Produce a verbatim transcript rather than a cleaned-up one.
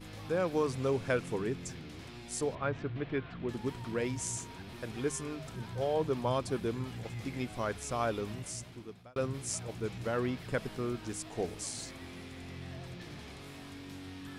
There was no help for it, so I submitted with a good grace and listened in all the martyrdom of dignified silence to the balance of that very capital discourse.